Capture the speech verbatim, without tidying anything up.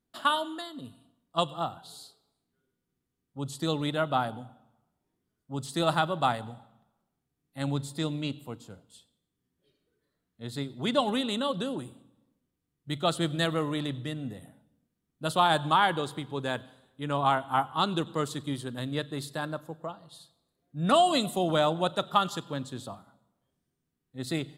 How many of us would still read our Bible, would still have a Bible, and would still meet for church? You see, we don't really know, do we? Because we've never really been there. That's why I admire those people that, you know, are, are under persecution and yet they stand up for Christ, knowing full well what the consequences are. You see,